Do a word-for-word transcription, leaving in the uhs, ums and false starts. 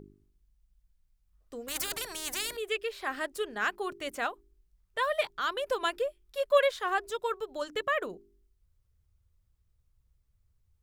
তুমি যদি নিজেই নিজেকে সাহায্য না করতে চাও, তাহলে আমি তোমাকে কী করে সাহায্য করব বলতে পারো?